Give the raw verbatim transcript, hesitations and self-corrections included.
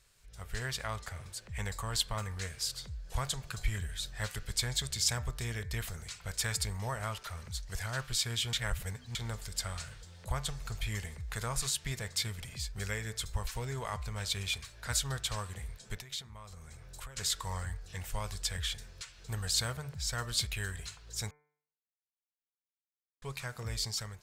of various outcomes and their corresponding risks. Quantum computers have the potential to sample data differently by testing more outcomes with higher precision half a fraction of the time. Quantum computing could also speed activities related to portfolio optimization, customer targeting, prediction modeling, credit scoring, and fraud detection. Number seven, cybersecurity. Sensible calculation